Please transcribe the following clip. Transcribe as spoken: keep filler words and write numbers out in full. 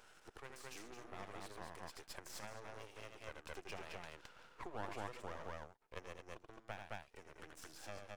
The prince drew the rabbit's casket and silently handed it to the giant, who washed it well, and then put it back in the prince's head.